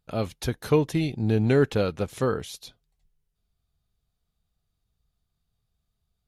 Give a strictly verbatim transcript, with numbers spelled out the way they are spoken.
of Tukulti-Ninurta the First.